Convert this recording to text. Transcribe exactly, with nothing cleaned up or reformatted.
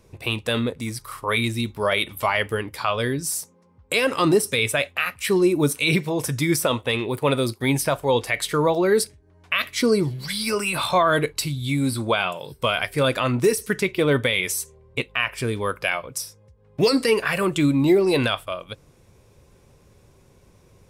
paint them these crazy bright, vibrant colors. And on this base, I actually was able to do something with one of those Green Stuff World texture rollers, actually really hard to use well, but I feel like on this particular base, it actually worked out. One thing I don't do nearly enough of